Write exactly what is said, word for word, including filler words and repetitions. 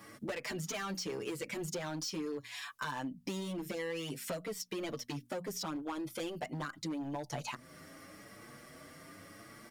what it comes down to is it comes down to um, being very focused, being able to be focused on one thing, but not doing multitasking.